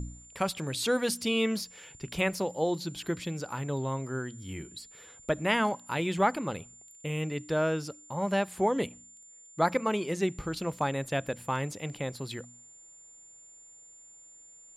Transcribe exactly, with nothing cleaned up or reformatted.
customer service teams to cancel old subscriptions I no longer use. But now I use Rocket Money, and it does all that for me. Rocket Money is a personal finance app that finds and cancels your